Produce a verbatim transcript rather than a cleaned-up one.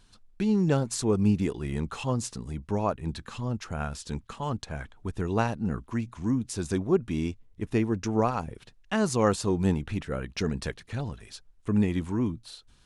being not so immediately and constantly brought into contrast and contact with their Latin or Greek roots as they would be if they were derived, as are so many patriotic German technicalities, from native roots.